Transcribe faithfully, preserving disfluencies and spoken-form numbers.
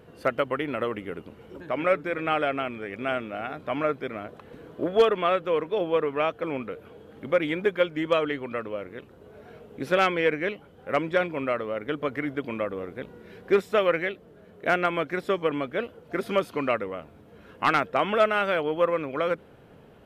சட்டப்படி நடவடிக்கை எடுக்கும். தமிழர் திருநாள் என்னன்னா, தமிழர் திருநாள் ஒவ்வொரு மதத்தவருக்கும் ஒவ்வொரு விழாக்கள் உண்டு. இப்போ இந்துக்கள் தீபாவளி கொண்டாடுவார்கள், இஸ்லாமியர்கள் ரம்ஜான் கொண்டாடுவார்கள், பக்ரீத்து கொண்டாடுவார்கள், கிறிஸ்தவர்கள் நம்ம கிறிஸ்தவ பெருமக்கள் கிறிஸ்மஸ் கொண்டாடுவாங்க. ஆனால் தமிழனாக ஒவ்வொருவன் உலக